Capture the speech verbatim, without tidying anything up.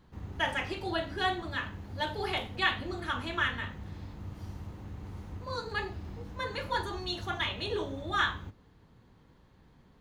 แต่จากที่กูเป็นเพื่อนมึงอะแล้วกูเห็นอย่างที่มึงทำให้มันอะมึงมันมันไม่ควรจะมีคนไหนไม่รู้อะ